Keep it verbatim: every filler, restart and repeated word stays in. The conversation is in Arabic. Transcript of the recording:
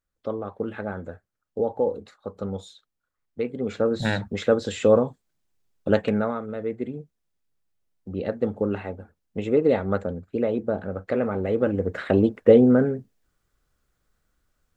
طلع كل حاجة عندها. هو قائد في خط النص، بيجري، مش لابس مم. مش لابس الشارة، ولكن نوعا ما بيجري، بيقدم كل حاجة. مش بيجري عامة، في لعيبة، أنا بتكلم على اللعيبة اللي بتخليك دايما